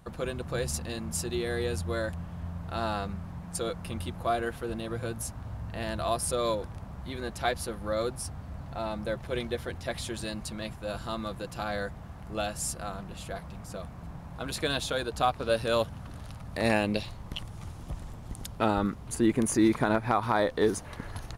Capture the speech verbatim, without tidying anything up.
are put into place in city areas where um, so it can keep quieter for the neighborhoods, and also even the types of roads, um, they're putting different textures in to make the hum of the tire less um, distracting. So I'm just going to show you the top of the hill, and um, so you can see kind of how high it is.